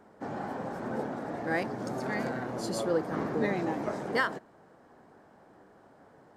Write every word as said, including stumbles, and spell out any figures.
Right? It's great. It's just really kind of cool. Very nice. Yeah.